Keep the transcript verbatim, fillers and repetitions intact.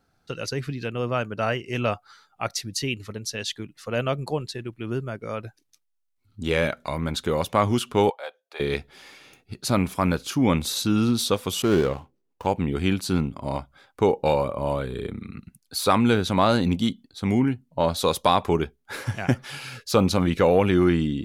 Så det er altså ikke fordi, der er noget i vejen med dig, eller aktiviteten for den sags skyld. For der er nok en grund til, at du bliver ved med at gøre det. Ja, og man skal jo også bare huske på, at øh, sådan fra naturens side, så forsøger kroppen jo hele tiden at, på at og, øh, samle så meget energi som muligt, og så spare på det. Ja. Sådan som vi kan overleve i,